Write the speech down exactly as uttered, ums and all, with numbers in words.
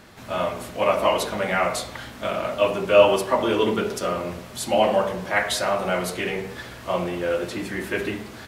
Um, what I thought was coming out uh, of the Bell was probably a little bit um, smaller, more compact sound than I was getting on the, uh, the T three fifty.